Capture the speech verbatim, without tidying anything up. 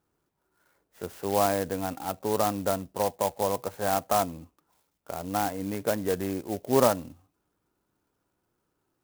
sesuai dengan aturan dan protokol kesehatan, karena ini kan jadi ukuran